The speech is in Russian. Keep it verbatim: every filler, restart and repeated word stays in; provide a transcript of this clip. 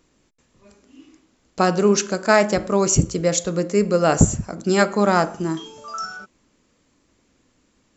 подружка катя просит тебя чтобы ты была с неаккуратно